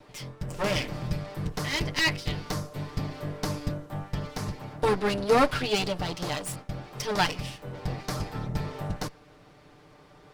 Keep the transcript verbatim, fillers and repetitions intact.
Frame. And action. Or bring your creative ideas to life.